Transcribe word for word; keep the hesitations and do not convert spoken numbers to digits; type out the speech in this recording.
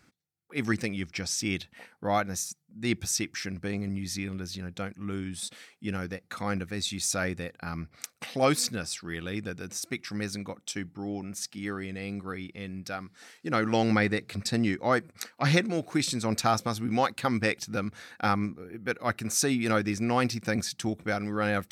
everything you've just said, right? And it's their perception being in New Zealand is, you know, don't lose, you know, that kind of, as you say, that um, closeness, really, that the spectrum hasn't got too broad and scary and angry, and, um, you know, long may that continue. I, I had more questions on Taskmaster. We might come back to them, um, but I can see, you know, there's ninety things to talk about and we run out of